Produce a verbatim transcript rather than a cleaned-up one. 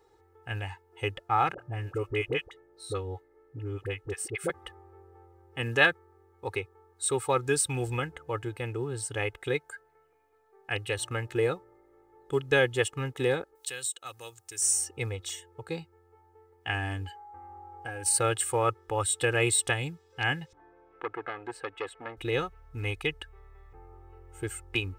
and hit R and rotate it, so you get this effect. And that, okay, so for this movement, what you can do is right click, adjustment layer, put the adjustment layer just above this image, okay, and I'll search for posterize time and put it on this adjustment layer, make it fifteen.